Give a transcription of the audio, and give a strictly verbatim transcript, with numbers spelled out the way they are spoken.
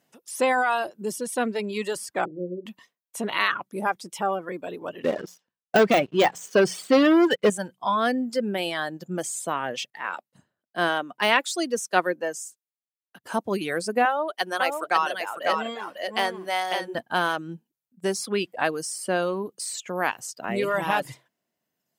Sarah, this is something you discovered. It's an app. You have to tell everybody what it is. Okay, yes. So Soothe is an on-demand massage app. Um, I actually discovered this a couple years ago, and then oh, I forgot, and then about, I forgot it. about it. Mm. And then um, this week I was so stressed. I you were had